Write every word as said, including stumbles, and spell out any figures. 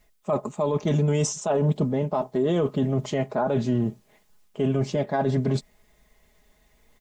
Falou que ele não ia se sair muito bem no papel, que ele não tinha cara de. Que ele não tinha cara de